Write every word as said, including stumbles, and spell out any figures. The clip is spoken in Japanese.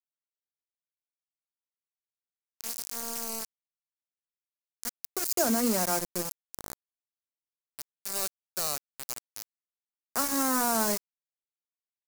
としては何やられてる？ああ、